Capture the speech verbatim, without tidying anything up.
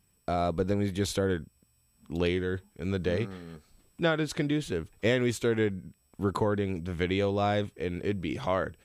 uh, but then we just started later in the day. Mm. Not as conducive. And we started recording the video live, and it'd be hard.